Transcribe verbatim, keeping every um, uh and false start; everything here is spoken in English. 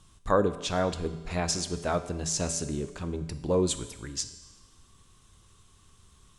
Part of childhood passes without the necessity of coming to blows with reason.